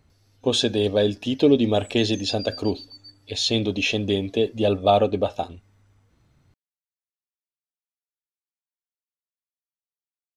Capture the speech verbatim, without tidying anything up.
Possedeva il titolo di marchese di Santa Cruz, essendo discendente di Álvaro de Bazán.